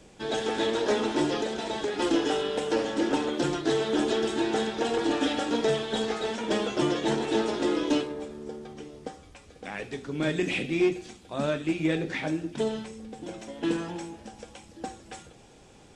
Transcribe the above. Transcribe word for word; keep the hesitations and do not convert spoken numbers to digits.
بعد كمال الحديث قال لي لك حل،